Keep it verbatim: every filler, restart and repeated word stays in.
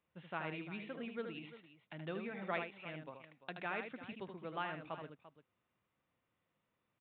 Society recently released a Know Your Rights Handbook, a guide for people who rely on public